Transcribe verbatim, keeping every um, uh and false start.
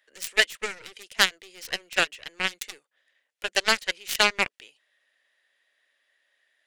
This wretch will, if he can, be his own judge, and mine too, but the latter he shall not be.